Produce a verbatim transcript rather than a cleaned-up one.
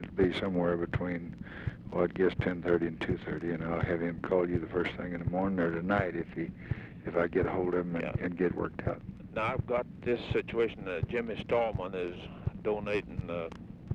it'd be somewhere between, well, I'd guess ten thirty and two thirty, and I'll have him call you the first thing in the morning or tonight if he, if I get a hold of him and, yeah. and get worked out. Now I've got this situation that Jimmy Stallman is donating uh,